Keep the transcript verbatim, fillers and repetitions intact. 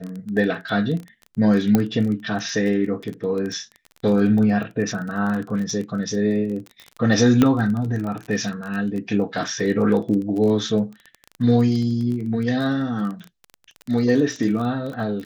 de la calle, no es muy que muy casero, que todo es, todo es muy artesanal, con ese, con ese, con ese eslogan, ¿no? De lo artesanal, de que lo casero, lo jugoso, muy, muy a, muy al estilo al, al